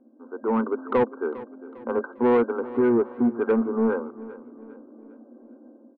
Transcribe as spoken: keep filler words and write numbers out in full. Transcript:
adorned with sculptures, and explored the mysterious feats of engineering.